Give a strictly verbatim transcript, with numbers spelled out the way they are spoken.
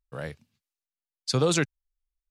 right? So those are